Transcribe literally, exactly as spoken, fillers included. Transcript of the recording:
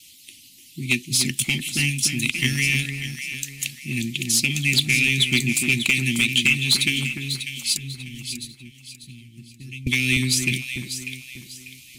We get the circumference and the area, and some of these values we can click in and make changes to. Some of them are just reporting values that